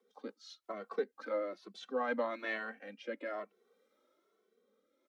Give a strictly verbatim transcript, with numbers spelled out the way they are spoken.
click, uh, click uh, subscribe on there and check out